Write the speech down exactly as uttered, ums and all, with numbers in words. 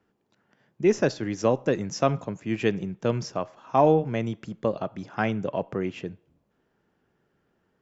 This has resulted in some confusion in terms of how many people are behind the operation.